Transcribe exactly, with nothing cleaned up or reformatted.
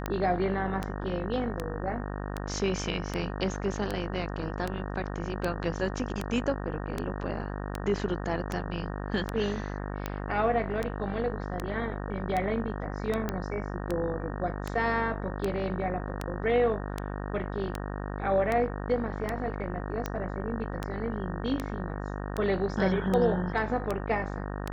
y Gabriel nada más se quede viendo, ¿verdad? Sí, sí, sí, es que esa es la idea, que él también participe, aunque está chiquitito, pero que él lo pueda disfrutar también. Sí. Ahora, Glory, ¿cómo le gustaría enviar la invitación? No sé si por WhatsApp o quiere enviarla por correo, porque ahora hay demasiadas alternativas para hacer invitaciones lindísimas. ¿O le gustaría Ajá. como casa por casa?